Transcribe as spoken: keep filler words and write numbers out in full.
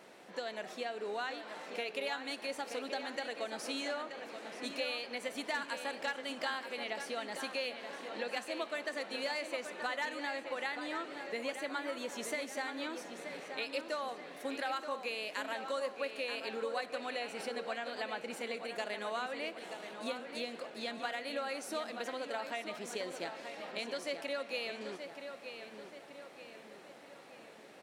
de energía de Uruguay, que créanme que es absolutamente reconocido y que necesita hacer carne en cada generación. Así que lo que hacemos con estas actividades es parar una vez por año desde hace más de dieciséis años. Eh, esto fue un trabajo que arrancó después que el Uruguay tomó la decisión de poner la matriz eléctrica renovable y en, y en, y en paralelo a eso empezamos a trabajar en eficiencia. Entonces creo que...